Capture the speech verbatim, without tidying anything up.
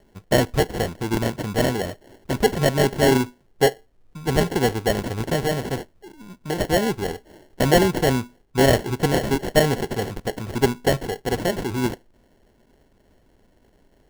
uh, Pippin, who we mentioned earlier. And Pippin had no clue that the Messengers was Bennington. He says Bennington, Bennington. And Bennington, yeah, he couldn't actually explain the situation to Pippin because he didn't guess it. But essentially he was